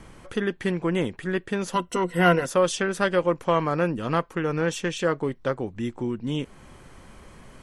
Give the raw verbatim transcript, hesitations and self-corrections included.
필리핀군이 필리핀 서쪽 해안에서 실사격을 포함하는 연합훈련을 실시하고 있다고 미군이